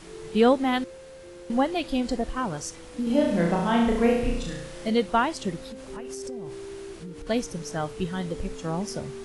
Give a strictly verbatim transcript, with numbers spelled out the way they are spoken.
The old man, when they came to the palace, he hid her behind the great picture, and advised her to keep quite still, and he placed himself behind the picture also.